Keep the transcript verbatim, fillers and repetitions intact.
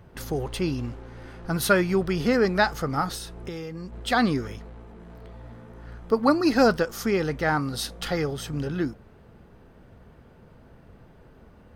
fourteen, and so you'll be hearing that from us in January. But when we heard that Freya Le Guin's Tales from the Loop